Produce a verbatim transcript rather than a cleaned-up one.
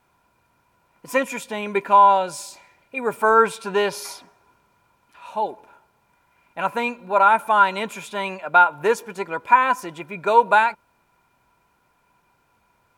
It's interesting because he refers to this hope. And I think what I find interesting about this particular passage, if you go back